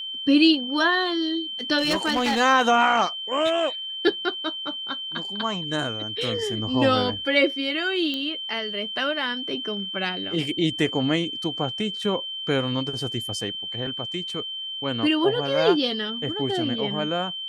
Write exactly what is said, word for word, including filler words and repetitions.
Pero igual, todavía No como hay falta. nada. ¡Ah! No como hay nada, entonces no No, jodas. prefiero ir al restaurante y comprarlo. Y, y te coméis tu pasticho, pero no te satisfacéis, porque es el pasticho. Bueno, Pero vos no quedáis ojalá, lleno, vos no quedáis escúchame, lleno. ojalá